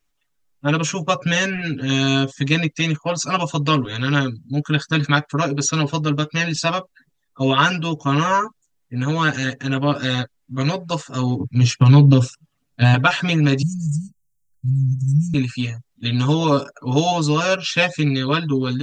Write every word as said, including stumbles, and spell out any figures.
انا بشوف باتمان آه، في جانب تاني خالص، انا بفضله. يعني انا ممكن اختلف معاك في الرأي، بس انا بفضل باتمان لسبب. هو عنده قناعة ان هو آه، انا ب- آه، بنظف او مش بنظف، آه، بحمي المدينة دي من المجرمين اللي فيها. لان هو وهو صغير شاف ان والده ووالدته